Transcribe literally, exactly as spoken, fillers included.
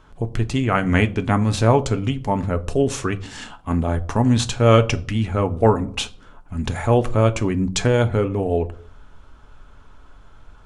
For pity I made the damosel to leap on her palfrey, and I promised her to be her warrant, and to help her to inter her lord.